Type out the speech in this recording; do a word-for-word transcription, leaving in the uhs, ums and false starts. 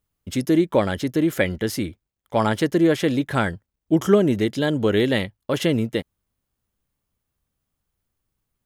खंयची तरी कोणाची तरी फँटसी, कोणाचें तरी अशें लिखाण, उठलो न्हिदेंतल्यान बरयलें, अशें न्ही तें.